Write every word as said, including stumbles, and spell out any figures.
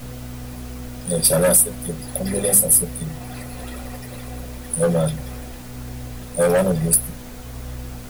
네, 샤나 setting, combination setting. Normal. I want to use it.